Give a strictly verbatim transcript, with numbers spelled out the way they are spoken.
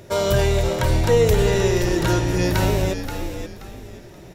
तेरे दुख ने